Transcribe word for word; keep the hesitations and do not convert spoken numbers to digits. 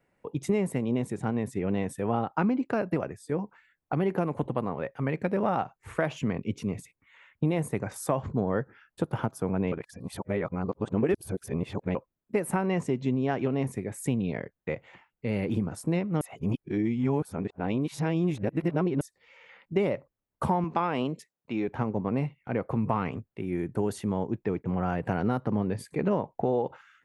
いちねん生、にねん生、さんねん生、よねん生は、アメリカではですよ。アメリカの言葉なので、アメリカでは freshman いちねん生。にねん生が sophomore、ちょっと発音がね、で、さんねん生、ジュニア、よねん生が senior って、えー、言いますね。で、combined っていう単語もね、あるいは combine っていう動詞も打っておいてもらえたらなと思うんですけど、こう、